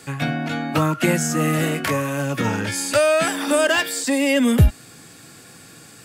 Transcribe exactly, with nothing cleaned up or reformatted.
I won't get sick of us. Oh, hold up, simmer.